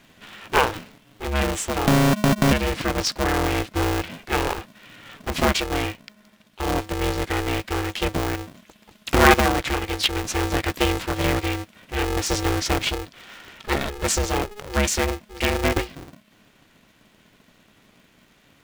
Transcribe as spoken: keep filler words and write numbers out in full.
Uh, we use uh, Diddy for the square wave mode. Uh, unfortunately, all of the music I make on a keyboard or other electronic instrument sounds like a theme for a video game, and this is no exception. Uh, this is a racing game, maybe.